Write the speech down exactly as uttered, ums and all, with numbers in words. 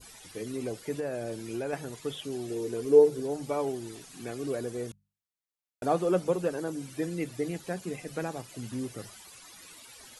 فاهمني؟ لو كده لا احنا نخش ونعملوا وان في وان بقى ونعملوا قلبان. انا عاوز اقول لك برضه يعني انا من ضمن الدنيا بتاعتي بحب العب على الكمبيوتر.